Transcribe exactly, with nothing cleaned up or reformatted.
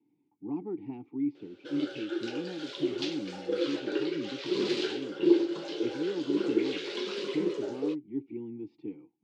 Robert Half research indicates nine out of ten hiring managers are having difficulty hiring. If you're open to work, chances are you're feeling this too.